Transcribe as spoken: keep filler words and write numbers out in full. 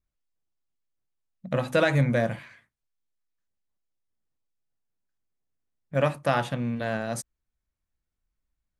رحت لك امبارح. رحت عشان